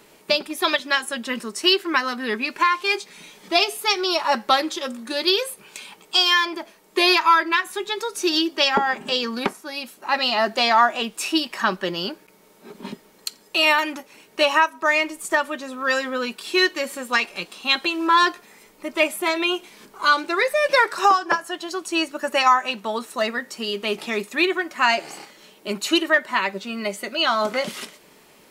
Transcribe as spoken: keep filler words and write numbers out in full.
Thank you so much, Not So Gentle Tea, for my lovely review package. They sent me a bunch of goodies, and they are Not So Gentle Tea. They are a loose leaf, I mean, uh, they are a tea company. And they have branded stuff, which is really, really cute. This is like a camping mug that they sent me. Um, the reason that they're called Not So Gentle Tea is because they are a bold flavored tea. They carry three different types in two different packaging, and they sent me all of it.